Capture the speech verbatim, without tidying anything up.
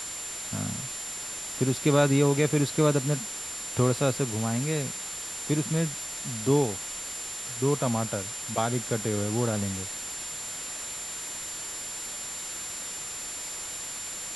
हाँ, फिर उसके बाद ये हो गया, फिर उसके बाद अपने थोड़ा सा ऐसे घुमाएंगे, फिर उसमें दो दो टमाटर बारीक कटे हुए वो डालेंगे।